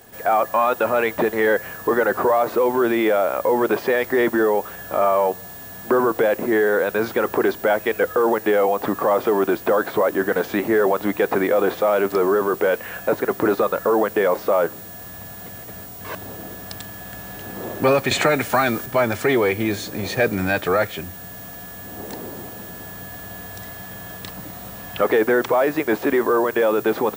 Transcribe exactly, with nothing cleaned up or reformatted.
Out on the Huntington here. We're going to cross over the uh, over the San Gabriel uh, riverbed here, and this is going to put us back into Irwindale once we cross over this dark spot you're going to see here. Once we get to the other side of the riverbed, that's going to put us on the Irwindale side. Well, if he's trying to find find the freeway, he's he's heading in that direction. Okay, they're advising the city of Irwindale that this one's